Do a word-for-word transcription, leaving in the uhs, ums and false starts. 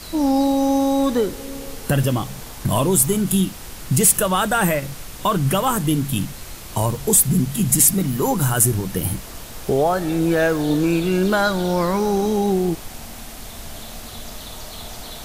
ऊद। तर्जमा, और उस दिन की जिसका वादा है, और गवाह दिन की, और उस दिन की जिसमें लोग हाजिर होते हैं। वल यौमिल मौऊद।